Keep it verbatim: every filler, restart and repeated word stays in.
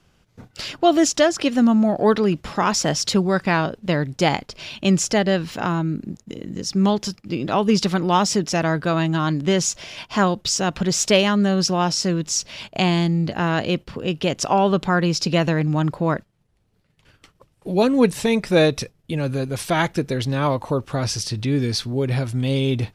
Well, this does give them a more orderly process to work out their debt. Instead of um, this multi, all these different lawsuits that are going on, this helps uh, put a stay on those lawsuits, and uh, it it gets all the parties together in one court. One would think that, you know, the the fact that there's now a court process to do this would have made